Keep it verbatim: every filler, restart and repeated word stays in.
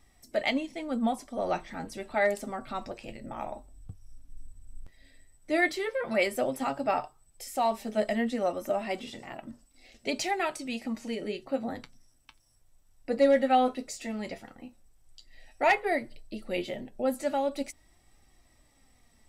but anything with multiple electrons requires a more complicated model. There are two different ways that we'll talk about to solve for the energy levels of a hydrogen atom. They turn out to be completely equivalent, but they were developed extremely differently. Rydberg equation was developed ex